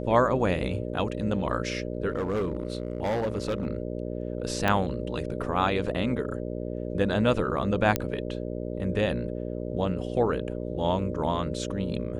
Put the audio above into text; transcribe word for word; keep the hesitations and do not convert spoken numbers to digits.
Far away, out in the marsh, there arose, all of a sudden, a sound like the cry of anger, then another on the back of it, and then one horrid, long-drawn scream.